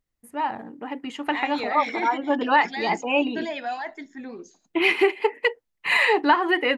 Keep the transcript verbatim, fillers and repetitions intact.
بس بقى الواحد بيشوف الحاجة ايوه. خلاص، انا عايزة دلوقتي خلال الاسبوع دول اتاري. هيبقى وقت الفلوس. لحظة